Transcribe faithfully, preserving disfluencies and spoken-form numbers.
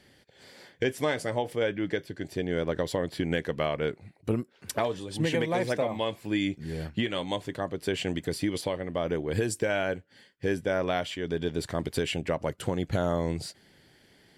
It's nice, and hopefully I do get to continue it. Like I was talking to Nick about it, but I was just like, we should make this like a monthly, yeah. you know, monthly competition because he was talking about it with his dad. His dad last year they did this competition, dropped like twenty pounds.